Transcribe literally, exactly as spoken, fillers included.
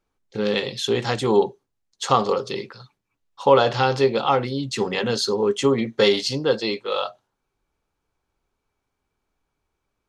对，所以他就创作了这个。后来他这个二零一九年的时候，就与北京的这个